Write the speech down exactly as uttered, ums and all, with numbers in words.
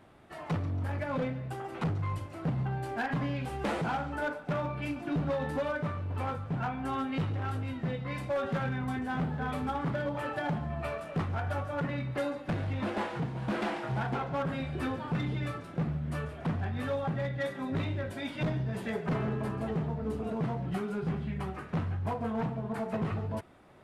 Nagawin. Andy, I'm not talking to no God, because I'm not down in the deep ocean, and when I'm down underwater, I don't need to fish it. I don't need to fish it. And you know what they say to me, the fishes? They say, use a sushi man.